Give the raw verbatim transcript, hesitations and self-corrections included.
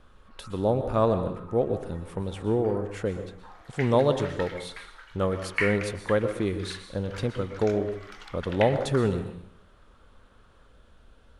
to the Long Parliament brought with him from his rural retreat little knowledge of books, no experience of great affairs, and a temper galled by the long tyranny